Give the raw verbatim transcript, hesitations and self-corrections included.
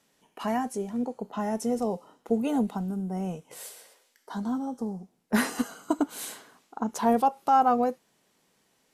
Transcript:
봐야지, 한국 거 봐야지 해서 보기는 봤는데, 단 하나도, 아, 잘 봤다라고 했,